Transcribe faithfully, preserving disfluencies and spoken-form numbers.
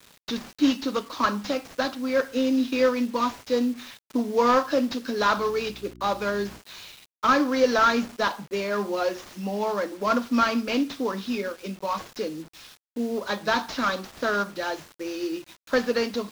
to speak to the context that we're in here in Boston, to work and to collaborate with others, I realized that there was more. And one of my mentors here in Boston, who at that time served as the president of